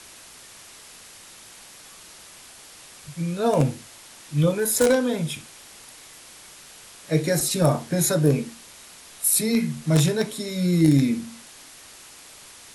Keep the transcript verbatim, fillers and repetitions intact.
Não, não necessariamente. É que assim, ó, pensa bem. Se imagina que